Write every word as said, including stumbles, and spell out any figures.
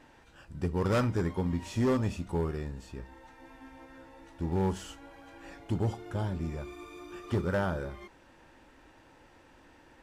desbordante de convicciones y coherencia. Tu voz, tu voz cálida, quebrada,